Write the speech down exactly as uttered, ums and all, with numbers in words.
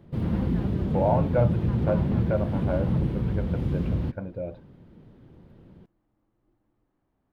Vor und gab zu diesem Zeitpunkt ein kleiner Partei als zukünftiger Präsidentschaftskandidat.